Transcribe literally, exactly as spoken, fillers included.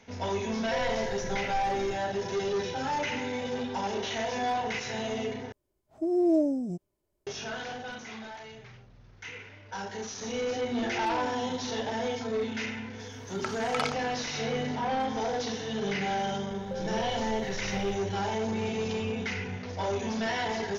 Oh, you mad cause nobody ever did it like me. All you care I would take. Ooh. Trying to find somebody. I could see it in your eyes, you're angry. Regret got shit on what you feeling now. Mad cause you like me. Oh, you mad cause